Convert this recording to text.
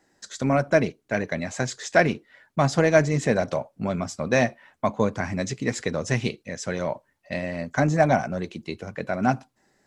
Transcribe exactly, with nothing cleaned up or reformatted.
くしてもらったり、誰かに優しくしたり、まあ、それが人生だと思いますので、まあ、こういう大変な時期ですけど、ぜひそれを、えー、感じながら乗り切っていただけたらなと